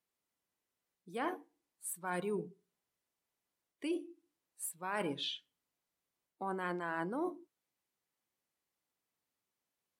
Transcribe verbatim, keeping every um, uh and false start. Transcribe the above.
Я сварю. Ты сваришь. Он, она, оно.